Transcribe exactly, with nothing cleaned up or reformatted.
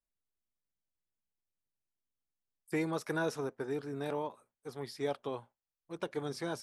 Sí, más que nada eso de pedir dinero es muy cierto. Ahorita que mencionas